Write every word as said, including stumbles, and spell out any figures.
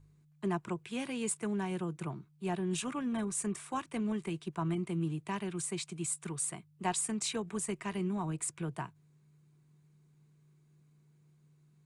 În apropiere este un aerodrom, iar în jurul meu sunt foarte multe echipamente militare rusești distruse, dar sunt și obuze care nu au explodat.